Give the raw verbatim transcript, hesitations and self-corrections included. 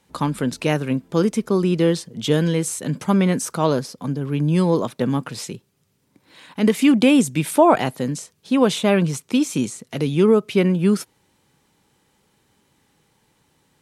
conference gathering political leaders, journalists, and prominent scholars on the renewal of democracy. And a few days before Athens, he was sharing his thesis at a European youth